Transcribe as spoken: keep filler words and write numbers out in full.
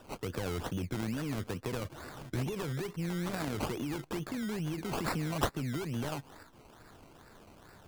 Такая себе переменная, которая где-то век меняется. И вот таким будет две тысячи семнадцатый год для